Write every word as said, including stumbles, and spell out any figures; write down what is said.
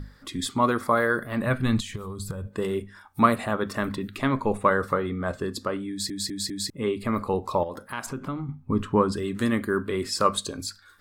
to smother fire, and evidence shows that they might have attempted chemical firefighting methods by using a chemical called acetum, which was a vinegar-based substance.